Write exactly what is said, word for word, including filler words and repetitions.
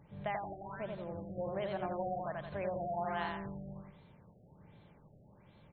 that kids will live in a world that's free of war.